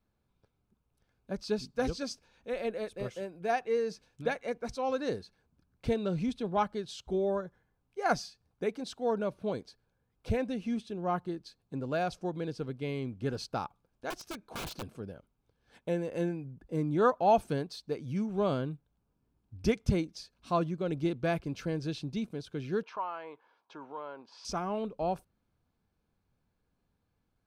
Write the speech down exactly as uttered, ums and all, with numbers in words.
That's just that's yep. just and and, and and that is that that's all it is. Can the Houston Rockets score? Yes, they can score enough points. Can the Houston Rockets in the last four minutes of a game get a stop? That's the question for them. And and and your offense that you run dictates how you're going to get back in transition defense because you're trying to run sound off